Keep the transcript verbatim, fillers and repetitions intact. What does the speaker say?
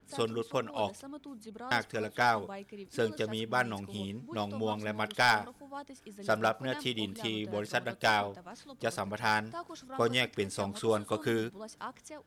ส่วนหลุดพ้นออกจากเทือละเก้าซึ่งจะมีบ้านหนองหินหนองม่วงและมัดก้าสำหรับเนื้อที่ดินที่บริษัทดังกล่าวจะสัมปทานก็แยกเป็นสองส่วนก็คือ